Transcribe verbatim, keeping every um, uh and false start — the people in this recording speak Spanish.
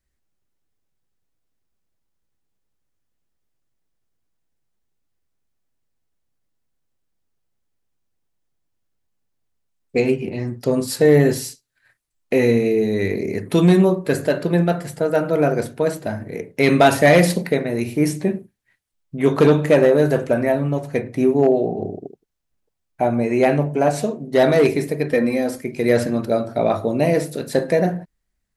Ok, entonces eh, tú mismo te está, tú misma te estás dando la respuesta. Eh, en base a eso que me dijiste, yo creo que debes de planear un objetivo a mediano plazo. Ya me dijiste que tenías, que querías encontrar un trabajo honesto, etcétera.